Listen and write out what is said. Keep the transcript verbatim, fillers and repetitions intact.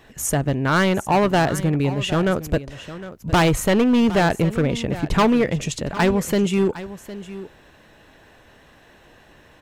seven nine. All of that is going to be in the show notes. But by sending me that information, if you tell me you're interested, I will send you